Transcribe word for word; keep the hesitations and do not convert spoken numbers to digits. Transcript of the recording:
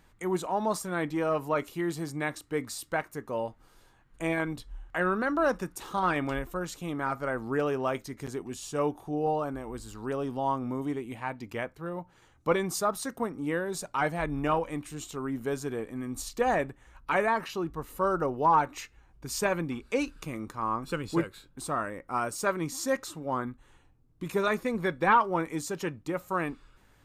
it was almost an idea of like, here's his next big spectacle. And I remember at the time when it first came out that I really liked it because it was so cool and it was this really long movie that you had to get through. But in subsequent years, I've had no interest to revisit it. And instead, I'd actually prefer to watch the seventy-eight King Kong. seventy-six. Which, sorry, uh, seventy-six one, because I think that that one is such a different